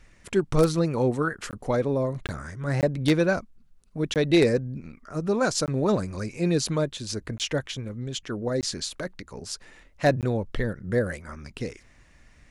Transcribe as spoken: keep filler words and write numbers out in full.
After puzzling over it for quite a long time, I had to give it up, which I did, the less unwillingly, inasmuch as the construction of Mister Weiss's spectacles had no apparent bearing on the case.